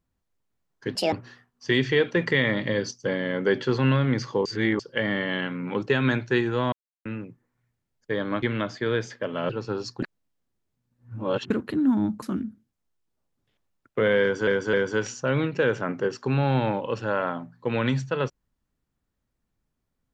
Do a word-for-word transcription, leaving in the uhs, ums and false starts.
Qué chido. Sí, fíjate que este, de hecho es uno de mis hobbies. Eh, últimamente he ido a un, se llama gimnasio de escalada, ¿los has escuchado? Creo que no son. Pues es, es, es algo interesante, es como, o sea, como una instalación